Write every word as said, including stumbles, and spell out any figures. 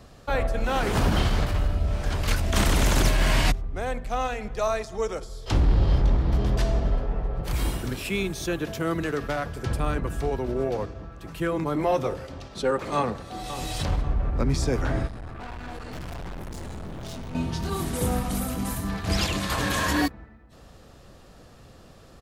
Tonight, mankind dies with us. The machine sent a Terminator back to the time before the war to kill my mother, Sarah Connor. Let me save her.